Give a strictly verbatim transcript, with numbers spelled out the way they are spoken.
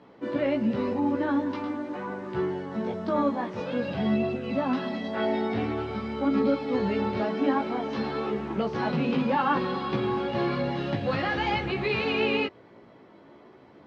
De ninguna de todas tus mentiras, cuando tú me engañabas, lo sabía. Fuera de mi vida.